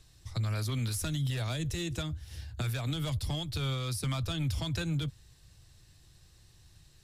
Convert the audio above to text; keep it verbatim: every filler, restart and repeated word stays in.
dans la zone de Saint-Liguière a été éteint vers neuf heures trente euh, ce matin. Une trentaine de